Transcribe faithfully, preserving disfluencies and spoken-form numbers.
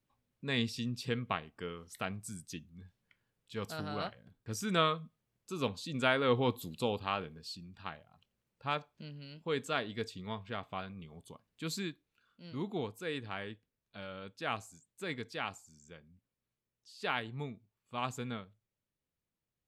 内心千百个三字经就出来了。Uh-huh. 可是呢，这种幸灾乐祸诅咒他人的心态啊，它会在一个情况下发生扭转，就是如果这一台呃驾驶这个驾驶人下一幕发生了